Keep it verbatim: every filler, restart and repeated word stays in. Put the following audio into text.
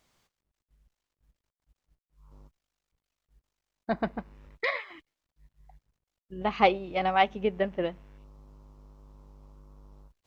ده حقيقي، انا معاكي جدا في ده.